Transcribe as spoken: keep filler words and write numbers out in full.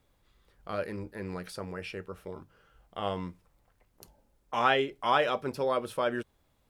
uh, in in like some way, shape, or form. Um, I I up until I was five years